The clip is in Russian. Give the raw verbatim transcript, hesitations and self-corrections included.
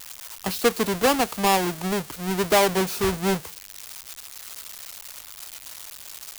А что ты ребенок малый, глуп, не видал большой губ?